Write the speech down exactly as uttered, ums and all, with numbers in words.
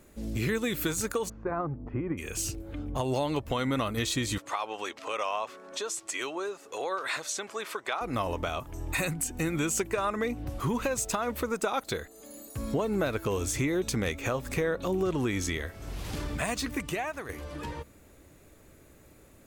Yearly physicals sound tedious. A long appointment on issues you've probably put off, just deal with, or have simply forgotten all about. And in this economy, who has time for the doctor? One Medical is here to make healthcare a little easier. Magic the Gathering!